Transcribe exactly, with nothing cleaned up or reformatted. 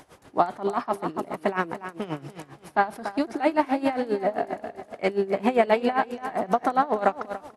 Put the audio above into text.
واطلعها في في العمل. ففي خيوط ليلى هي ال هي ليلى بطله ورقه.